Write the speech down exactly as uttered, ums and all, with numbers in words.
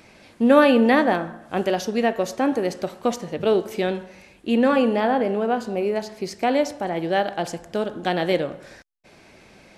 No hay nada ante la subida constante de estos costes de producción y no hay nada de nuevas medidas fiscales para ayudar al sector ganadero.